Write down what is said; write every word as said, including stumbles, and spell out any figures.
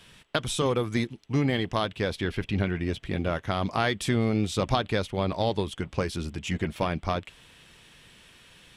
episode of the Lou Nanne podcast here, fifteen hundred E S P N dot com, iTunes, uh, Podcast One, all those good places that you can find podcasts.